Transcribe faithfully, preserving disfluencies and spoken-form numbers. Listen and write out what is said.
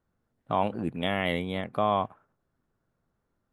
ท้องอืดง่ายอะไรเงี้ยก็